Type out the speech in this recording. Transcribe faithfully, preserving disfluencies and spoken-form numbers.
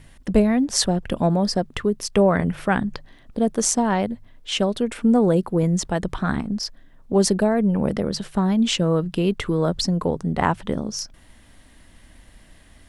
The Baron swept almost up to its door in front, but at the side, sheltered from the lake winds by the pines, was a garden where there was a fine show of gay tulips and golden daffodils.